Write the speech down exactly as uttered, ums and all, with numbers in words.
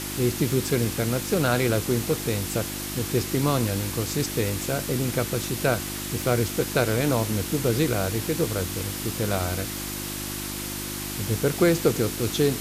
le istituzioni internazionali, la cui impotenza ne testimonia l'inconsistenza e l'incapacità di far rispettare le norme più basilari che dovrebbero tutelare. Ed è per questo che ottocento